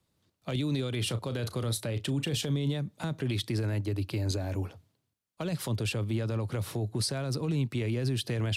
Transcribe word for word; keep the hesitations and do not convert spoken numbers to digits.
A junior és a kadett korosztály csúcseseménye április tizenegyedikén zárul. A legfontosabb viadalokra fókuszál az olimpiai ezüstérmes